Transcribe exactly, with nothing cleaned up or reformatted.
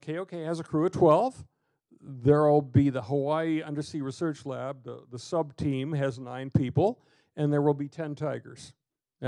K O K has a crew of twelve. There will be the Hawaii Undersea Research Lab, the, the sub-team has nine people, and there will be ten Tigers.